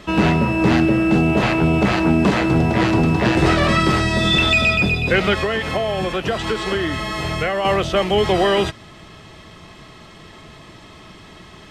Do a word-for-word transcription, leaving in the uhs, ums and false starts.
In the great hall of the Justice League, there are assembled the world's